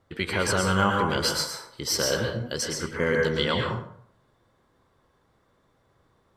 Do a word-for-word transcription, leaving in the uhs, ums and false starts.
Because I'm an alchemist, he said, as he prepared the meal.